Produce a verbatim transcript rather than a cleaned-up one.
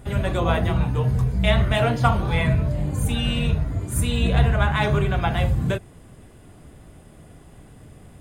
Yung nagawa niyang look. And meron siyang win. Si, si, ano naman, Ivory naman, ay